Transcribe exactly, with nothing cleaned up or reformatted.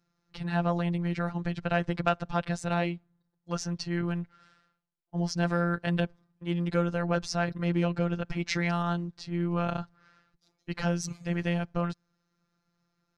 can have a landing page or a homepage, but I think about the podcasts that I listen to and almost never end up needing to go to their website. Maybe I'll go to the Patreon to, uh, because maybe they have bonus